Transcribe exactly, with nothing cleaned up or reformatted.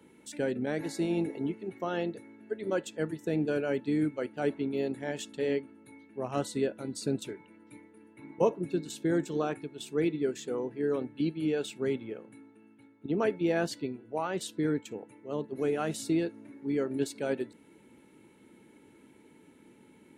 Guide magazine, and you can find pretty much everything that I do by typing in hashtag Rahasya Uncensored. Welcome to the Spiritual Activist Radio Show here on B B S Radio. And you might be asking, why spiritual? Well, the way I see it, we are misguided.